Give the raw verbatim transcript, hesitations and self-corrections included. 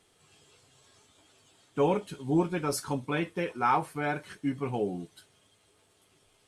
Dort wurde das komplette Laufwerk überholt.